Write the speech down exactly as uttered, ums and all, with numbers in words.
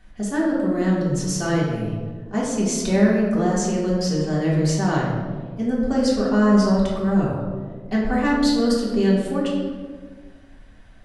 As I look around in society, I see staring, glassy ellipses on every side, in the place where eyes ought to grow, and perhaps most of the unfortunate